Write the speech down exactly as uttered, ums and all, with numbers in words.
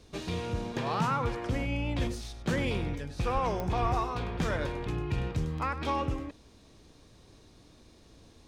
Well, I was clean and streamed and so hard pressed. I called the